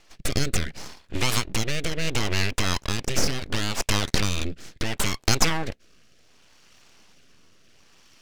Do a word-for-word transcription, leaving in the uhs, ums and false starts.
To enter, visit w w w dot optisurfmath dot com. Go to Enter.